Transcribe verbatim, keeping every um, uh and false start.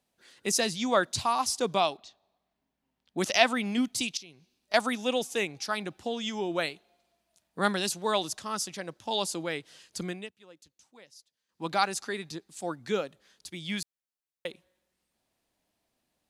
It says, you are tossed about with every new teaching, every little thing trying to pull you away. Remember, this world is constantly trying to pull us away, to manipulate, to twist what God has created to, for good, to be used away.